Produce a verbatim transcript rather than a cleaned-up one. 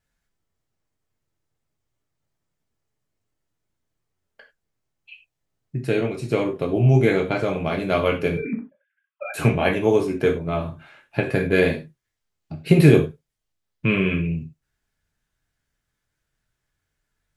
진짜 이런 거 진짜 어렵다. 몸무게가 가장 많이 나갈 때는 가장 많이 먹었을 때구나 할 텐데. 힌트 좀. 음,